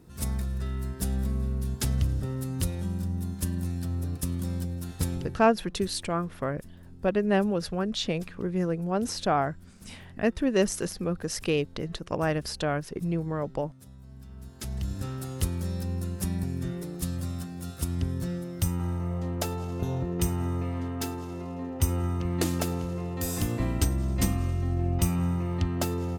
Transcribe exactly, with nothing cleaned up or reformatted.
The clouds were too strong for it, but in them was one chink, revealing one star, and through this the smoke escaped into the light of stars innumerable.